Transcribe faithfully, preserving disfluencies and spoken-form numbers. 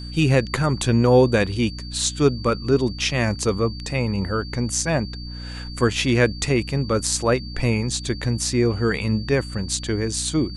He had come to know that he stood but little chance of obtaining her consent, for she had taken but slight pains to conceal her indifference to his suit.